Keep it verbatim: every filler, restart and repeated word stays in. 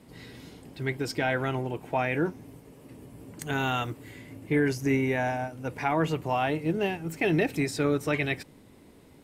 to make this guy run a little quieter. Um, here's the uh, the power supply. In that, it's kind of nifty. So it's like an ex